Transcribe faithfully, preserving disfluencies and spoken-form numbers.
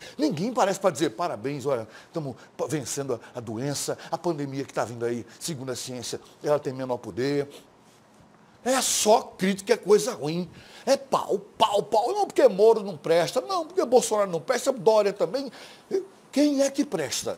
Ninguém parece para dizer parabéns, olha, estamos vencendo a, a doença, a pandemia que está vindo aí, segundo a ciência, ela tem menor poder. É só crítica, é coisa ruim. É pau, pau, pau. Não porque Moro não presta, não porque Bolsonaro não presta, Dória também. Quem é que presta?